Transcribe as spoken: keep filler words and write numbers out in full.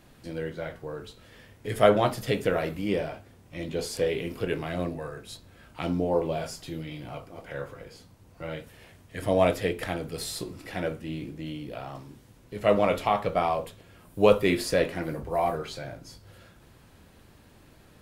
in their exact words. If I want to take their idea and just say, and put it in my own words, I'm more or less doing a, a paraphrase, right? If I want to take kind of the, kind of the, the um, if I want to talk about what they've said kind of in a broader sense,